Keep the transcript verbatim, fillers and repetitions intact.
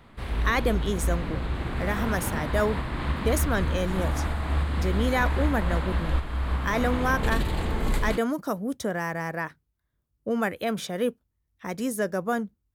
Adam A. Zango, Rahama Sadau, Desmond Elliot, Jamila Umar Nagudu, Alan Waƙa, Adamu Kahutu Rarara, Umar M. Sharif, Hadiza Gabon,